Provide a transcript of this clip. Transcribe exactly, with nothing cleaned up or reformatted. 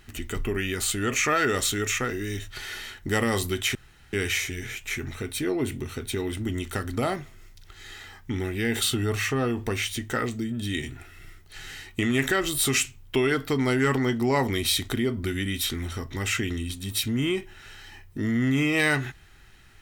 которые я совершаю, а совершаю я их гораздо чаще, чем хотелось бы. Хотелось бы никогда, но я их совершаю почти каждый день. И мне кажется, что это, наверное, главный секрет доверительных отношений с детьми. Не